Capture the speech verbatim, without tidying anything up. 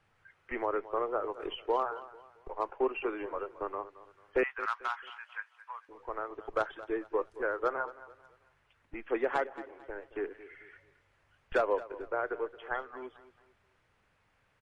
بیمارستان در واقع اشباع هم واقعا پر شده بیمارستان ها، خیلی دارم بخش جدید باز میکنن و بخش جدید باز کردن هم دی تا یه حدی ممکنه که جواب بده. بعد باز چند روز